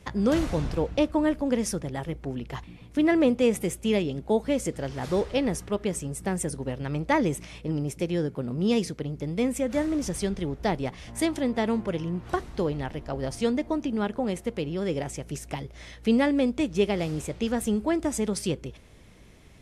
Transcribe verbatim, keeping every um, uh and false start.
no encontró eco en el Congreso de la República. Finalmente, este estira y encoge se trasladó en las propias instancias gubernamentales. El Ministerio de Economía y Superintendencia de Administración Tributaria se enfrentaron por el impacto en la recaudación de continuar con este periodo de gracia fiscal. Finalmente llega la iniciativa cincuenta cero siete,